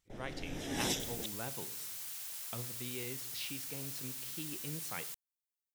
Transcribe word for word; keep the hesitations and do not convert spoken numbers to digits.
Writing at all levels. Over the years, she's gained some key insights